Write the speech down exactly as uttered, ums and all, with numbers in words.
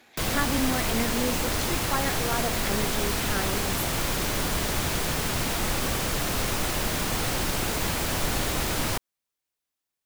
having more interviews, which require a lot of energy, time, and